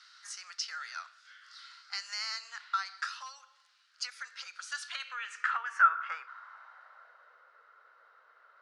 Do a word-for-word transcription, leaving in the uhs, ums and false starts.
material. And then I coat different papers. This paper is Kozo paper.